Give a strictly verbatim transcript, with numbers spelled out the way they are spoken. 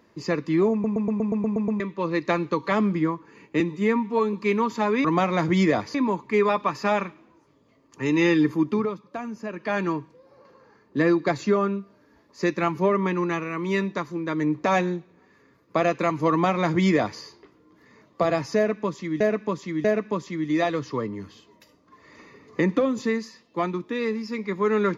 incertidumbre, en tiempos de tanto cambio, en tiempo en que no sabemos formar las vidas. Sabemos qué va a pasar en el futuro tan cercano. La educación se transforma en una herramienta fundamental para transformar las vidas, para hacer posibilidad, posibilidad, posibilidad los sueños. Entonces, cuando ustedes dicen que fueron los